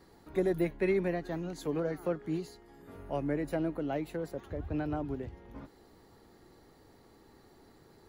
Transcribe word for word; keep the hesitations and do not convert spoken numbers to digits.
के लिए देखते रहिए मेरा channel solo ride for piece, और मेरे चैनल को लाइक शेयर और सब्सक्राइब करना ना भूले।